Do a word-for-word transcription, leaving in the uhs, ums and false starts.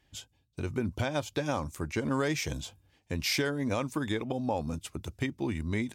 that have been passed down for generations and sharing unforgettable moments with the people you meet